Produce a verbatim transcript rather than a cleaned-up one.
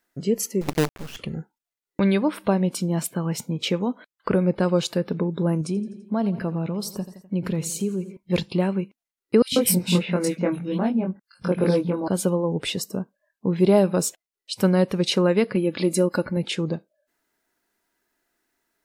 В детстве видел Пушкина. У него в памяти не осталось ничего, кроме того, что это был блондин, маленького роста, некрасивый, вертлявый и очень смущенный тем вниманием, которое ему оказывало общество. Уверяю вас, что на этого человека я глядел как на чудо.